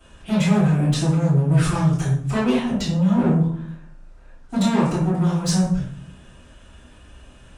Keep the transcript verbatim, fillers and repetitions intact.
He drew her into the room and we followed them, for we had to know. The door of the boudoir was open.